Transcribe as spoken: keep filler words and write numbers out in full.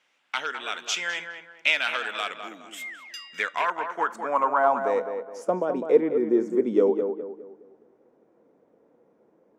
I heard a lot of cheering, and I heard a lot of boos. There are reports going around that somebody edited this video